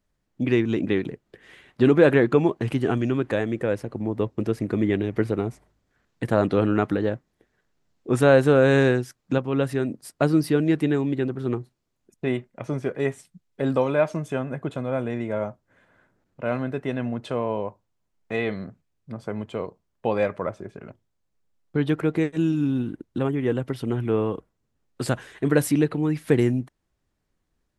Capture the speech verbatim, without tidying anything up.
Increíble, increíble. Yo no podía creer cómo, es que yo- a mí no me cae en mi cabeza como dos punto cinco millones de personas estaban todos en una playa. O sea, eso es la población. Asunción ya tiene un millón de personas. Sí, Asunción, es el doble de Asunción escuchando a la Lady Gaga. Realmente tiene mucho, em, no sé, mucho poder, por así decirlo. Pero yo creo que el- la mayoría de las personas lo... O sea, en Brasil es como diferente.